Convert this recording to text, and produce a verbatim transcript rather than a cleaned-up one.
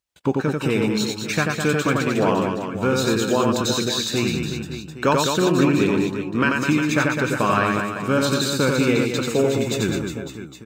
Book of Kings, chapter twenty-one, verses one to sixteen. Gospel reading, Matthew chapter five, verses thirty-eight to forty-two.